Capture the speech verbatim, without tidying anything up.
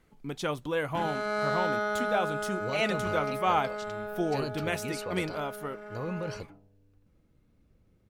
Michelle's Blair home, her home in two thousand two and in two thousand five for domestic, I mean, uh, for